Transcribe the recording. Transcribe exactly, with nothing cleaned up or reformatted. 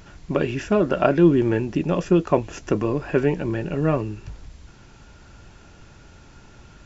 but he felt the other women did not feel comfortable having A man around